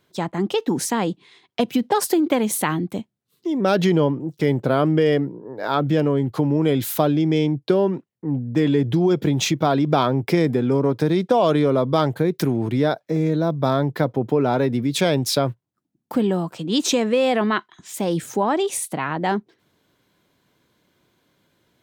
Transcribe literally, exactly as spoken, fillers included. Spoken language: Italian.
Anche tu, sai, è piuttosto interessante. Immagino che entrambe abbiano in comune il fallimento delle due principali banche del loro territorio, la Banca Etruria e la Banca Popolare di Vicenza. Quello che dici è vero, ma sei fuori strada.